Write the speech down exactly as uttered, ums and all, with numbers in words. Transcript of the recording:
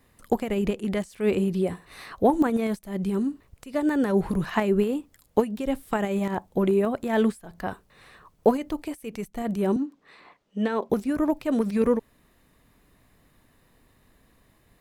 ugereire industrial area. Wauma Nyayo Stadium, tigana na Uhuru Highway, uingire bara ya urio ya Lusaka. Uhituke City Stadium na uthiururuke muthiururu